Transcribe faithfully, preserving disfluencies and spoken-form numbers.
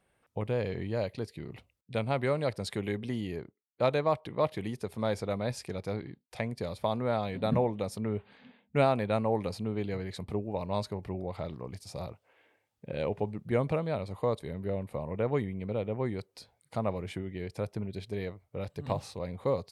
Och det är ju jäkligt kul. Den här björnjakten skulle ju bli... Ja, det vart, vart ju lite för mig så där med Eskil att jag tänkte att fan, nu är han ju den åldern så nu, nu är han i den åldern så nu vill jag liksom prova och han ska få prova själv och lite så här. Eh, och på björnpremiären så sköt vi en björn för honom och det var ju inget med det. Det var ju ett, kan det vara tjugo till trettio minuters drev rätt i pass och en sköt.